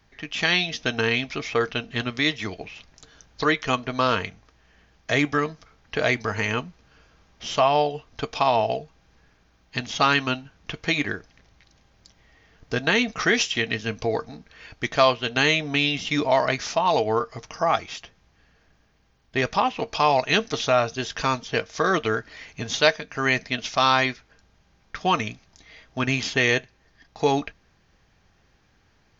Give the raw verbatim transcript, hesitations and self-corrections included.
to change the names of certain individuals. Three come to mind: Abram to Abraham, Saul to Paul, and Simon to Peter. The name Christian is important because the name means you are a follower of Christ. The Apostle Paul emphasized this concept further in Second Corinthians five twenty when he said, quote,